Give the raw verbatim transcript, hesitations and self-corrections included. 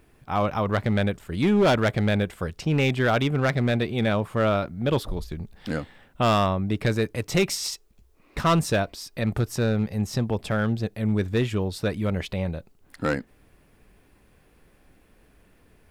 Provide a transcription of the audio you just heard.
I would I would recommend it for you. I'd recommend it for a teenager. I'd even recommend it, you know, for a middle school student. Yeah. Um, because it, it takes concepts and puts them in simple terms and, and with visuals so that you understand it. Right.